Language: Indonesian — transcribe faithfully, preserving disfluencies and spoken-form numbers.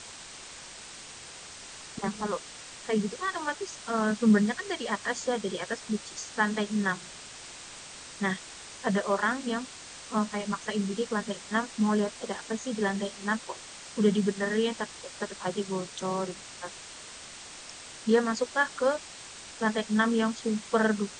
Nah, kalau kayak gitu kan otomatis uh, sumbernya kan dari atas ya, dari atas which is lantai enam. Nah, ada orang yang uh, kayak maksain diri ke lantai enam, mau lihat ada apa sih di lantai enam, kok udah dibenerin tapi tetap aja bocor gitu kan. Dia masuklah ke lantai enam yang super duper